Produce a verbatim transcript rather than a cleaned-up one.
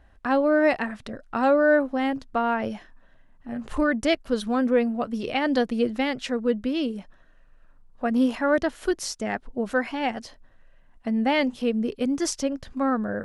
Hour after hour went by, and poor Dick was wondering what the end of the adventure would be, when he heard a footstep overhead, and then came the indistinct murmur